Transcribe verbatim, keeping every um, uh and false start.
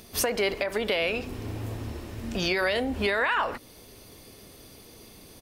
I did every day, year in, year out.